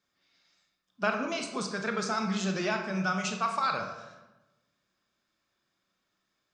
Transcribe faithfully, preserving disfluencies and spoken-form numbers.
Dar nu mi-ai spus că trebuie să am grijă de ea când am ieșit afară.